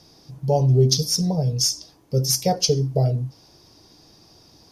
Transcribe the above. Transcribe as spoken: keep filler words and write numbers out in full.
Bond reaches the mines, but is captured by